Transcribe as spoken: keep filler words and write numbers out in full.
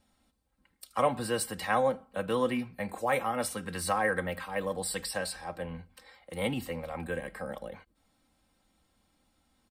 I don't possess the talent, ability, and quite honestly the desire to make high-level success happen in anything that I'm good at currently.